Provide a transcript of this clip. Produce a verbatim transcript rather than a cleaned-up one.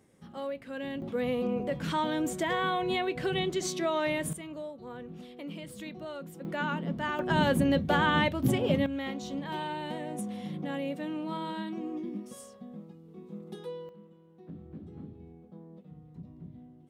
Oh, we couldn't bring the columns down, yeah, we couldn't destroy a single one. And history books forgot about us, and the Bible didn't mention us, not even once.